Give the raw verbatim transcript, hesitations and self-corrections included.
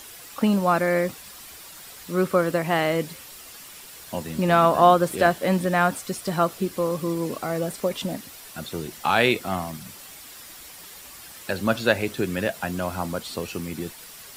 clean water, roof over their head, all the you know, all the stuff, yeah. ins and outs, just to help people who are less fortunate. Absolutely. I, um, as much as I hate to admit it, I know how much social media